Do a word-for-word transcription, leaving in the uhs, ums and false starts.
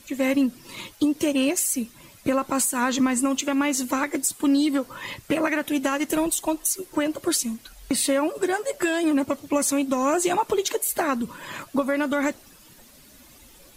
tiverem interesse pela passagem, mas não tiver mais vaga disponível pela gratuidade, terão um desconto de cinquenta por cento. Isso é um grande ganho, né, para a população idosa e é uma política de Estado. O governador